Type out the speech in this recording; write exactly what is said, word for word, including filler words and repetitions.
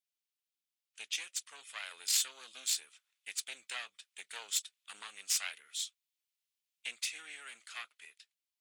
The jet's profile is so elusive, it's been dubbed the ghost among insiders. Interior and cockpit.